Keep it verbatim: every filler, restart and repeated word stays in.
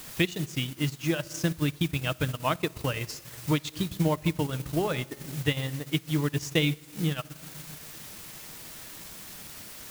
efficiency is just simply keeping up in the marketplace, which keeps more people employed than if you were to stay, you know,